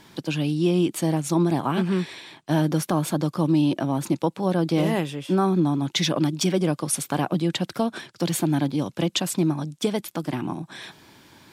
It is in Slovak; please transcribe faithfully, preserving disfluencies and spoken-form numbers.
pretože jej dcera zomrela. Mm-hmm. Dostala sa do komy vlastne po pôrode. Ježiš. No, no, no. Čiže ona deväť rokov sa stará o dievčatko, ktoré sa narodilo predčasne, malo deväťsto gramov.